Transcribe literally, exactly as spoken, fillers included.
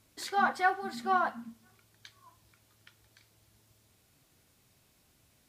Scott, teleport Scott.